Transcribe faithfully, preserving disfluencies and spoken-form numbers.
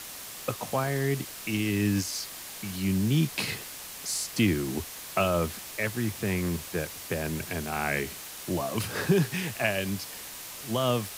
Acquired is unique stew of everything that Ben and I love. And love